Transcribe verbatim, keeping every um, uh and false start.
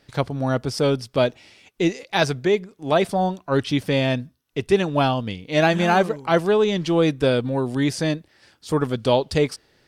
a couple more episodes, but it, as a big lifelong Archie fan, it didn't wow me. And I mean, no. I've I've really enjoyed the more recent sort of adult takes.